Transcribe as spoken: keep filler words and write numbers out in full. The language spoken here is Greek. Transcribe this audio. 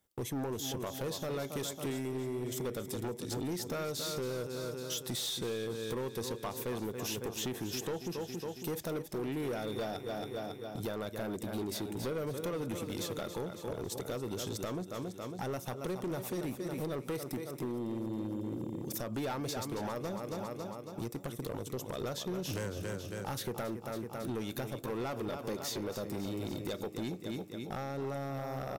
όχι μόνο στις επαφές, αλλά και στον καταρτισμό της λίστας, στις πρώτες επαφές με τους υποψήφιους στόχους, και έφτανε πολύ αργά για να κάνει την κίνησή του. Βέβαια, μέχρι τώρα δεν του έχει βγει σε κακό, αγωνιστικά δεν το συζητάμε, αλλά θα πρέπει να φέρει έναν παίχτη που θα μπει άμεσα στην ομάδα, γιατί υπάρχει και τραυματισμός του Παλάσιος, άσχετα αν λογικά θα προλάβει να παίξει μετά τη διακοπή, αλλά